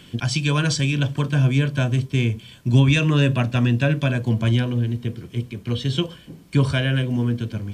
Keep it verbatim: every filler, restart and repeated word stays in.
Así que van a seguir las puertas abiertas de este gobierno departamental para acompañarlos en este proceso que ojalá en algún momento termine.